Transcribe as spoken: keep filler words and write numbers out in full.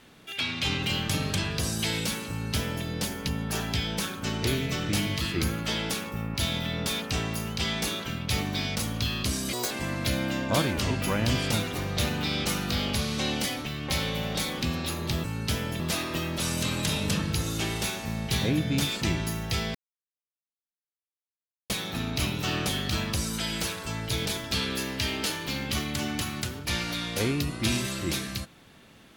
A B C. Audio Brand Center. A B C. A B C.